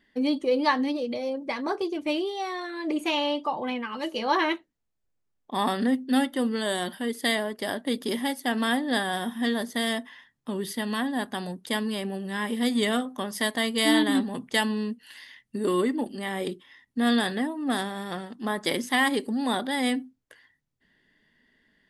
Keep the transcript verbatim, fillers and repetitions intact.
Di chuyển gần thôi chị để giảm bớt cái chi phí ờ, đi xe cộ này nọ cái kiểu á ha. Ờ, nói, nói chung là thuê xe ở chợ thì chị thấy xe máy là hay là xe ừ xe máy là tầm một trăm ngàn một ngày hay gì á, còn xe tay ga là Ừ. một trăm rưỡi một ngày, nên là nếu mà mà chạy xa thì cũng mệt đó em.